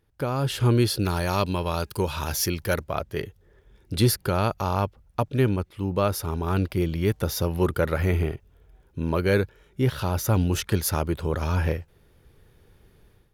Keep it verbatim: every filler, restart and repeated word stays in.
کاش ہم اس نایاب مواد کو حاصل کر پاتے جس کا آپ اپنے مطلوبہ سامان کے لیے تصور کر رہے ہیں، مگر یہ خاصا مشکل ثابت ہو رہا ہے۔